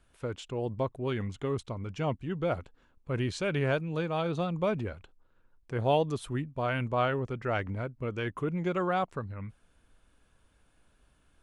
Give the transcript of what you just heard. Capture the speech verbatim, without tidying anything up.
Fetched old Buck Williams' ghost on the jump, you bet, but he said he hadn't laid eyes on Bud yet. They hauled the Sweet by and by with a dragnet, but they couldn't get a rap from him.